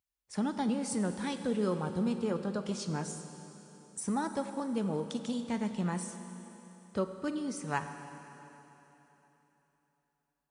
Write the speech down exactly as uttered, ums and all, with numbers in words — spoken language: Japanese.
その他ニュースのタイトルをまとめてお届けします。スマートフォンでもお聞きいただけます。トップニュースは